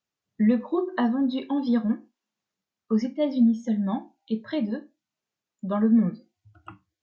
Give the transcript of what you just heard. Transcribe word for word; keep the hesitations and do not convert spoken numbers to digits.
Le groupe a vendu environ aux États-Unis seulement et près de dans le monde.